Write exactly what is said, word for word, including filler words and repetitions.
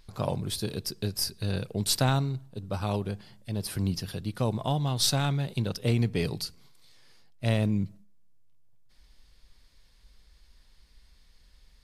komen. Dus de, het, het uh, ontstaan, het behouden en het vernietigen. Die komen allemaal samen in dat ene beeld. En